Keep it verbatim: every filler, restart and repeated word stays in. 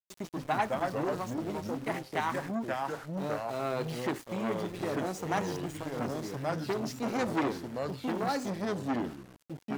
dificuldades da nossa vida em qualquer cargo uh, uh, de chefia, de liderança nas instituições. Temos que rever. O que nós rever. O que